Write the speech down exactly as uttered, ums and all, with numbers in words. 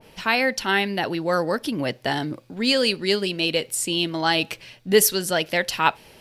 entire time that we were working with them really, really made it seem like this was like their top